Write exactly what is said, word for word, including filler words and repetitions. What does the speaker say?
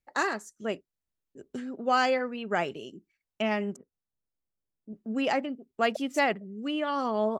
ask, like, why are we writing? And we, I think, like you said, we all